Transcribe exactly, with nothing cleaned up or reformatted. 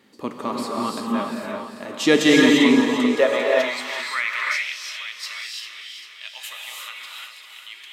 Podcast uh, judging and condemning.